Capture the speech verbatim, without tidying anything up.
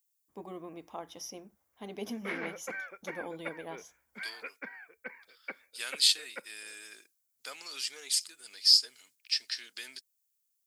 bu grubun bir parçasıyım. Hani benim neyim eksik gibi oluyor biraz. Doğru. Yani şey, e, ben bunu özgüven eksikliği demek istemiyorum. Çünkü benim bir